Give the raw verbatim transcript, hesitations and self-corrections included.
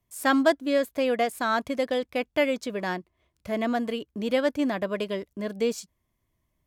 സമ്പദ്വ്യവസ്ഥയുടെ സാധ്യതകൾ കെട്ടഴിച്ചുവിടാൻ ധനമന്ത്രി നിരവധി നടപടികൾ നിർദ്ദേശി